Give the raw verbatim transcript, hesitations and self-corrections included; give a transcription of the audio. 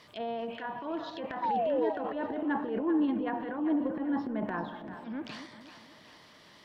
ε, καθώς και τα κριτήρια τα οποία πρέπει να πληρούν οι ενδιαφερόμενοι που θέλουν να συμμετάσχουν. Mm-hmm.